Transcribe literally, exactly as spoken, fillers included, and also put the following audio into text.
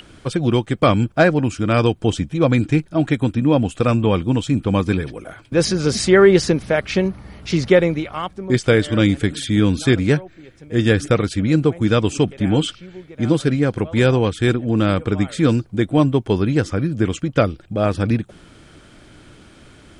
Aseguró que P A M ha evolucionado positivamente, aunque continúa mostrando algunos síntomas del ébola. Esta es una infección seria. Ella está recibiendo cuidados óptimos y no sería apropiado hacer una predicción de cuándo podría salir del hospital. Va a salir